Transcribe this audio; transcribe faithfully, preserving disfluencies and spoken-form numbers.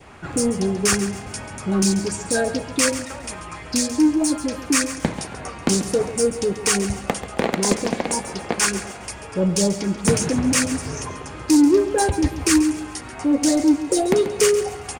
Come to start again. Do you want to feel? Feel so perfect then. Like a happy time. From broken to the moon. Do you want to feel? Already very good.